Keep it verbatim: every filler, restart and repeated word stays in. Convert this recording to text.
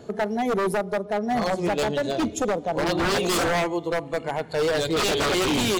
দরকার নাই, রোজার দরকার নাই, হজ যাকাতের কিচ্ছু দরকার নাই।